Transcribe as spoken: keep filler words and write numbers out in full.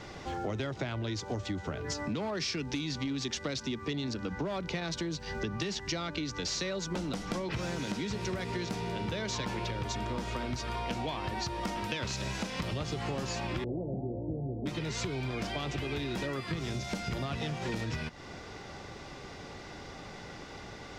or their families or few friends. Nor should these views express the opinions of the broadcasters, the disc jockeys, the salesmen, the program and music directors, and their secretaries and girlfriends and wives and their staff. Unless, of course, we are willing to assume, we can assume the responsibility that their opinions will not influence